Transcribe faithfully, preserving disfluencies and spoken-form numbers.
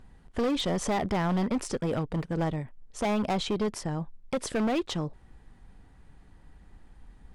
Felicia sat down and instantly opened the letter, saying as she did so, "It's from Rachel."